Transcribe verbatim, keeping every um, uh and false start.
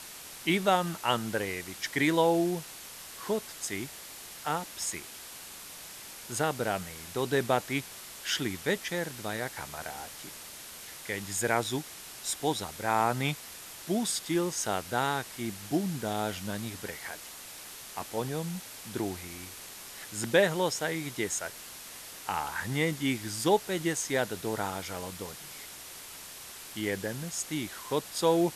Ivan Andrejevič Krylov, Chodci a psi. Zabraní do debaty šli večer dvaja kamaráti. Keď zrazu spoza brány pustil sa dáky bundáž na nich brechať. A po ňom druhý. Zbehlo sa ich desať a hneď ich zo päťdesiat dorážalo do nich. Jeden z tých chodcov